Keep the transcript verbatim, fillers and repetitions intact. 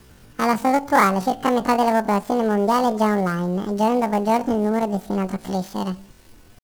Allo stato attuale circa metà della popolazione mondiale è già online e giorno dopo giorno il numero è destinato a crescere.